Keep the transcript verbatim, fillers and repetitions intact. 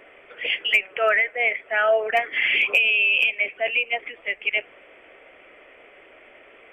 lectores de esta obra eh, en estas líneas que usted quiere